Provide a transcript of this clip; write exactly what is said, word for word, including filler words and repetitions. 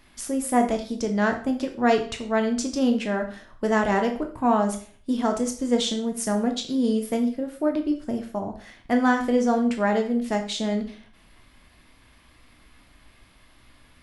He said that he did not think it right to run into danger without adequate cause. He held his position with so much ease that he could afford to be playful and laugh at his own dread of infection